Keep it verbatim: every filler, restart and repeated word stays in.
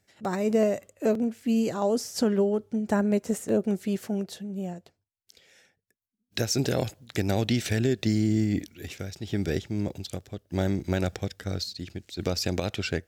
beide irgendwie auszuloten, damit es irgendwie funktioniert. Das sind ja auch genau die Fälle, die, ich weiß nicht in welchem unserer Pod, meinem, meiner Podcasts, die ich mit Sebastian Bartoschek